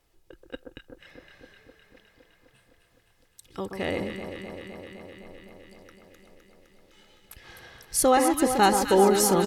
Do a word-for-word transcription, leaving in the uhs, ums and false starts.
Okay. So I had to fast forward some